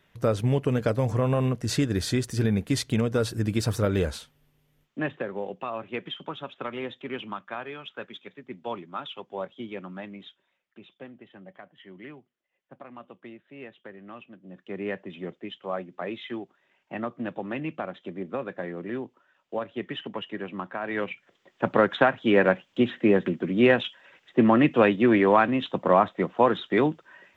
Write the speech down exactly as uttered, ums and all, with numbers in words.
Εορτασμού των εκατό χρονών της ίδρυσης της ελληνικής κοινότητας Δυτικής Αυστραλίας. Ναι, Στέργο, ο Αρχιεπίσκοπος Αυστραλίας κ. Μακάριος θα επισκεφτεί την πόλη μας, όπου αρχή γενομένης της πέμπτης ενδεκάτης Ιουλίου θα πραγματοποιηθεί εσπερινώς με την ευκαιρία της γιορτής του Άγιου Παΐσιου, ενώ την επομένη Παρασκευή δώδεκα Ιουλίου ο Αρχιεπίσκοπος κ. Μακάριος θα προεξάρχει ιεραρχικής θείας λειτουργίας στη Μονή του Αγίου Ιωάννη στο προάστιο Forestfield,